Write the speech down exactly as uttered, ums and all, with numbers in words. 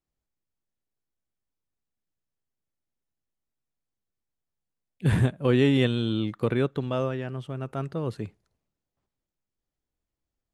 Oye, ¿y el corrido tumbado allá no suena tanto o sí?